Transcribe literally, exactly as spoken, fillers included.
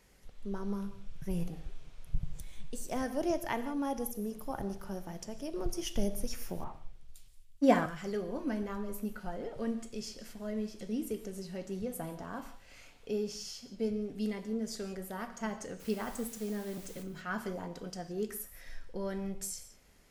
Mama reden. Ich äh, würde jetzt einfach mal das Mikro an Nicole weitergeben und sie stellt sich vor. Ja, hallo, mein Name ist Nicole und ich freue mich riesig, dass ich heute hier sein darf. Ich bin, wie Nadine es schon gesagt hat, Pilates-Trainerin im Havelland unterwegs und